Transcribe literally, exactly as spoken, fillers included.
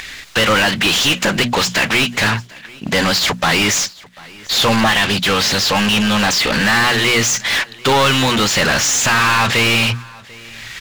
pero las viejitas de Costa Rica, de nuestro país, son maravillosas, son himnos nacionales, todo el mundo se las sabe.